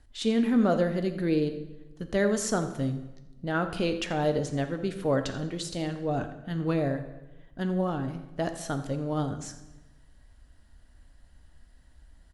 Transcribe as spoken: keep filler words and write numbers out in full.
She and her mother had agreed that there was something. Now Kate tried as never before to understand what and where and why that something was.